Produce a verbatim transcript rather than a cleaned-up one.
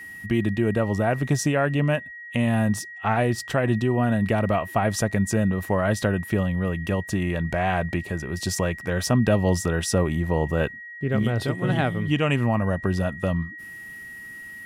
be to do a devil's advocacy argument. And I tried to do one and got about five seconds in before I started feeling really guilty and bad, because it was just like, there are some devils that are so evil that you don't, you mess don't want to have them. You don't even want to represent them.